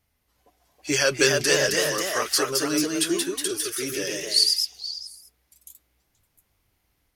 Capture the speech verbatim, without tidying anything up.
He had been, he had dead, been dead for approximately two to three days.